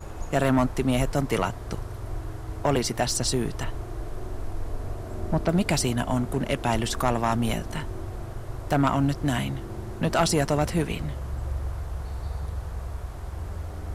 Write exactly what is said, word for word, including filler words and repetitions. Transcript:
ja remonttimiehet on tilattu. Olisi tässä syytä. Mutta mikä siinä on, kun epäilys kalvaa mieltä? Tämä on nyt näin. Nyt asiat ovat hyvin.